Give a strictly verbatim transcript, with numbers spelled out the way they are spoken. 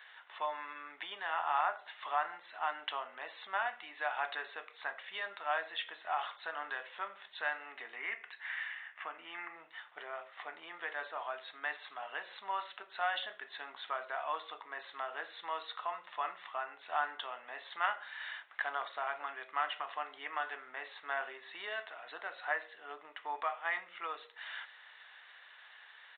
vom Wiener Arzt Franz Anton Mesmer. Dieser hatte siebzehnhundertvierunddreißig bis achtzehnhundertfünfzehn gelebt. Von ihm, oder von ihm wird das auch als Mesmerismus bezeichnet, beziehungsweise der Ausdruck Mesmerismus kommt von Franz Anton Mesmer. Man kann auch sagen, man wird manchmal von jemandem mesmerisiert, also das heißt irgendwo beeinflusst.